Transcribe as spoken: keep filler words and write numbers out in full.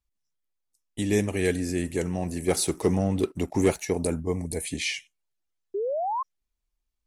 Il aime réaliser également diverses commandes de couvertures d'albums ou d'affiches.